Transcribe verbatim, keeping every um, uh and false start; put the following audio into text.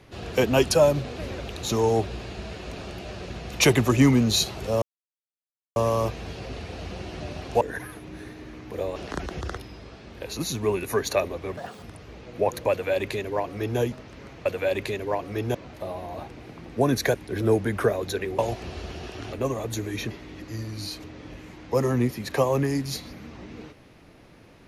at nighttime, so checking for humans. Uh, uh, water. But uh, yeah, so this is really the first time I've ever walked by the Vatican around midnight. By the Vatican around midnight. Uh, one, it's got there's no big crowds anywhere. Another observation is right underneath these colonnades.